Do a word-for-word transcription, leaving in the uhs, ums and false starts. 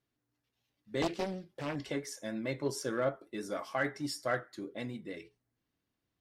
Bacon, pancakes and maple syrup is a hearty start to any day.